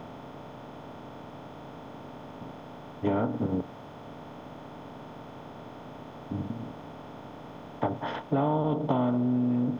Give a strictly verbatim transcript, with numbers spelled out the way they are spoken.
เยอะอืมอืมครับแล้วตอน